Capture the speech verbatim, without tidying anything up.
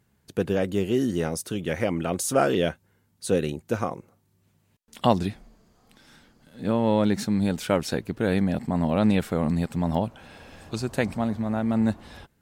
bedrägeri i hans trygga hemland Sverige, så är det inte han. Aldrig. Jag var liksom helt självsäker på det i och med att man har den erfarenheten man har. Och så tänker man liksom, nej men